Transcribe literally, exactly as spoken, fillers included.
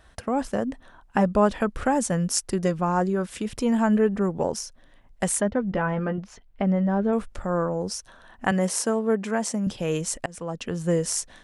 Betrothed, I bought her presents to the value of fifteen hundred rubles, a set of diamonds and another of pearls, and a silver dressing case as large as this,